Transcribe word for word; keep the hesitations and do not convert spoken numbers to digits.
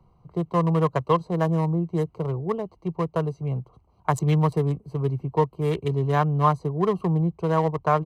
Decreto número catorce del año dos mil diez que regula este tipo de establecimientos. Asimismo, se, se verificó que el E L E A M no asegura un suministro de agua potable